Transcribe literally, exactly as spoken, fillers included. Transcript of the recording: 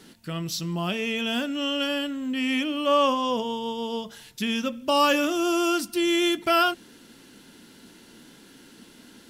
Come smile and lend ye low to the bayous deep and